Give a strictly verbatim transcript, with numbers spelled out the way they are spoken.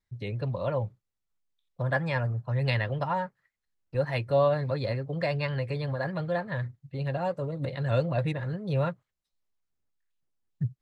chuyện cơm bữa luôn. Còn đánh nhau là còn như ngày nào cũng có á. Kiểu thầy cô bảo vệ cũng can ngăn này kia nhưng mà đánh vẫn cứ đánh à. Chuyện hồi đó tôi mới bị ảnh hưởng bởi phim ảnh nhiều á.